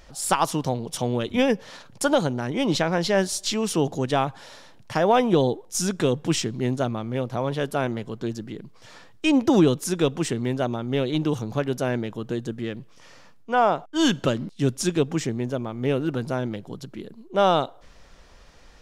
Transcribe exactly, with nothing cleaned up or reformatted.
杀出重重围，因为真的很难。因为你想想看，现在几乎所有国家，台湾有资格不选边站吗？没有，台湾现在站在美国队这边。印度有资格不选边站吗？没有，印度很快就站在美国队这边。那日本有资格不选边站吗？没有，日本站在美国这边。那